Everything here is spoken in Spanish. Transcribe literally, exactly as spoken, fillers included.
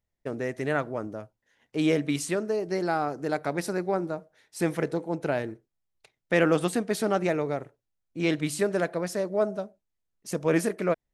de detener a Wanda. Y el Visión de, de la, de la cabeza de Wanda se enfrentó contra él. Pero los dos empezaron a dialogar. Y el Visión de la cabeza de Wanda se podría decir que lo